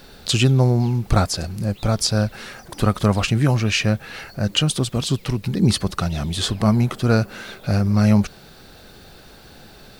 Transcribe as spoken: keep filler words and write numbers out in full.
codzienną pracę, pracę, która, która właśnie wiąże się często z bardzo trudnymi spotkaniami, z osobami, które mają